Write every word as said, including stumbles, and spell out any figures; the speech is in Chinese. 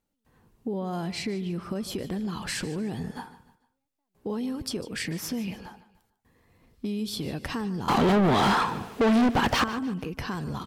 我是雨和雪的老熟人了，我有九十岁了。雨雪看老了我，我也把他们给看老